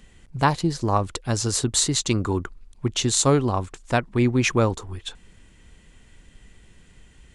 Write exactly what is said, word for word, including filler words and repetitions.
That is loved as a subsisting good, which is so loved that we wish well to it.